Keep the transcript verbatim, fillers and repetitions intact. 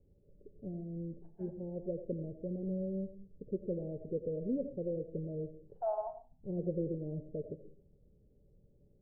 And you have like the Muslim memory. It takes a while to get there. I think it's probably like the most oh. aggravating aspect of